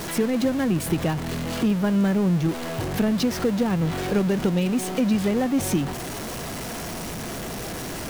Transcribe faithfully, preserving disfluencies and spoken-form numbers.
Azione giornalistica: Ivan Marungiu, Francesco Gianu, Roberto Melis e Gisella De Sì.